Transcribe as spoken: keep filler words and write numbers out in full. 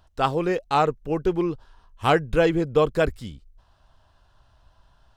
তাহলে আর পোর্টেবল হার্ডড্রাইভের দরকার কী